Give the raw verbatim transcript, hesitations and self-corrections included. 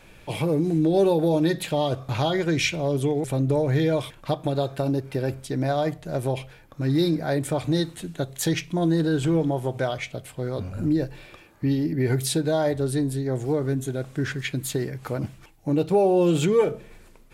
Moder war net grad hagrig, also van daher hat man dat dann net direkt gemerkt, einfach man ging einfach net, dat zecht man net so, man verbergt dat früher mhm. mir. Wie, wie höchst sie da, da sind sie ja froh, wenn sie das Büschelchen sehen können. Und das war so,